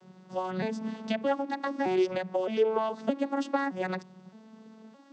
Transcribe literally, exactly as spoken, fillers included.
Πόνες και που έχουν καταφέρει με πολύ μόχθο και προσπάθεια να